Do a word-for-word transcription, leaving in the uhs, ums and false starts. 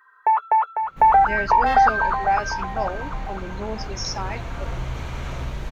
There is also a grassy knoll on the northwest side of the